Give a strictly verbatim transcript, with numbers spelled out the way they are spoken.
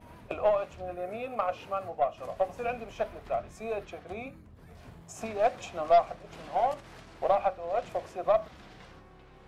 الاو اتش من اليمين مع الشمال مباشره، فبصير عندي بالشكل التالي سي اتش ثلاثة سي اتش، راحت اتش من هون وراحت او اتش، فبصير ربط